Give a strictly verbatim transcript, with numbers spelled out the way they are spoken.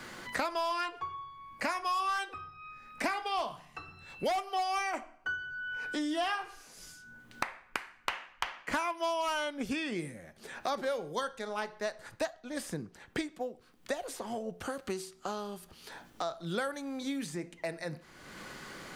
Come on. Come on. Come on. One more. Yes. Come on here. Up here working like that. That listen, people, that is the whole purpose of uh, learning music and, and